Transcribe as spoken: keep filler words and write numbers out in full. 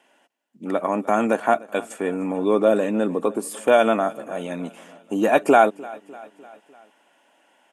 لا، هو انت عندك حق في الموضوع ده، لان البطاطس فعلا ع- يعني هي اكل على